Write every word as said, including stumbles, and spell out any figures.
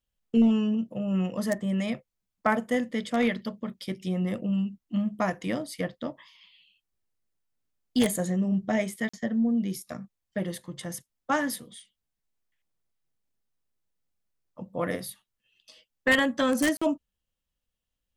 un, un- o sea, tiene parte del techo abierto porque tiene un, un patio, ¿cierto? Y estás en un país tercermundista, pero escuchas pasos, o por eso. Pero entonces, un-